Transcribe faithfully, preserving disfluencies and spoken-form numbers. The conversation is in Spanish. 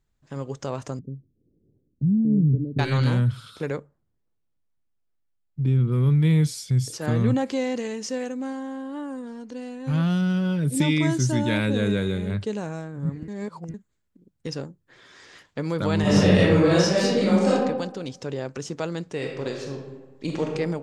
A mí me gusta bastante. Mm, Mecano, ¿no? buena. Claro. ¿De dónde es Esa esto? luna quiere ser madre Ah, y no sí, puede sí, sí, ya, ya, ya, ya, saber ya. que la amo. Eso. Es muy Está buena, muy es, es muy buena. buena esa canción y me gusta porque cuenta una historia, principalmente por eso. ¿Y por qué me